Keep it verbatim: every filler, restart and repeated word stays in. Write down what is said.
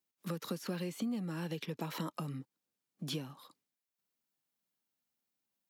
Votre soirée cinéma avec le parfum homme, Dior.